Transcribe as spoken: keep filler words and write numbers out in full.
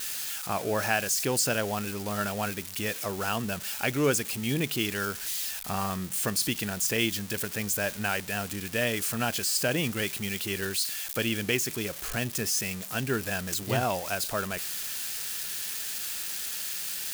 uh, or had a skill set I wanted to learn. I wanted to get around them. I grew as a communicator um, from speaking on stage and different things that now I now do today, from not just studying great communicators, but even basically apprenticing under them as well yeah. as part of my